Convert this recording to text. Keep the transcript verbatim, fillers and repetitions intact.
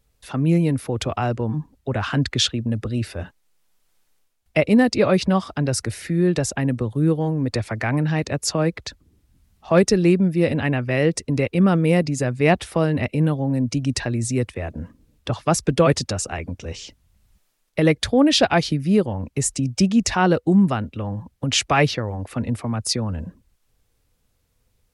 Familienfotoalbum oder handgeschriebene Briefe. Erinnert ihr euch noch an das Gefühl, das eine Berührung mit der Vergangenheit erzeugt? Heute leben wir in einer Welt, in der immer mehr dieser wertvollen Erinnerungen digitalisiert werden. Doch was bedeutet das eigentlich? Elektronische Archivierung ist die digitale Umwandlung und Speicherung von Informationen.